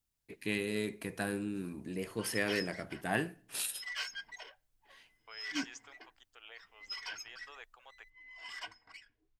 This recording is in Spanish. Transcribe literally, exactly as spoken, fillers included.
¿Qué, qué tan lejos sea de la capital? Pues sí está un poquito lejos, dependiendo de cómo te